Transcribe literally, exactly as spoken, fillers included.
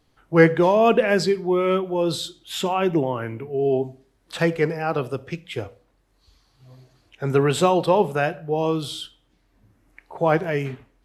where God, as it were, was sidelined or taken out of the picture. And the result of that was quite a